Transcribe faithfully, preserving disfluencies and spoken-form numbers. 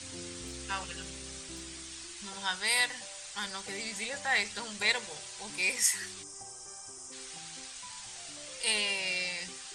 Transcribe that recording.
Ah, bueno. Vamos a ver. Ah, no, qué difícil está esto. ¿Es un verbo o qué es? eh...